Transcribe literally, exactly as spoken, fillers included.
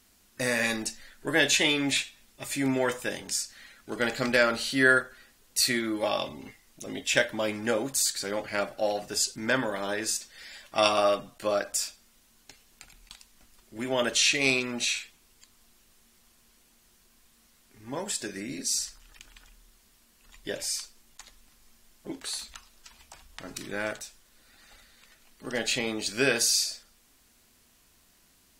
And we're going to change a few more things. We're going to come down here to, um, let me check my notes because I don't have all of this memorized, uh, but we want to change most of these. Yes. Oops. Undo that. We're going to change this